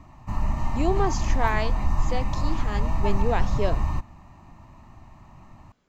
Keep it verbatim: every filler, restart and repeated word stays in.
You must try sekihan when you are here.